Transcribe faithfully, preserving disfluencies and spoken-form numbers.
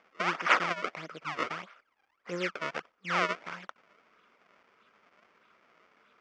He was dissatisfied with himself, irritated, mortified.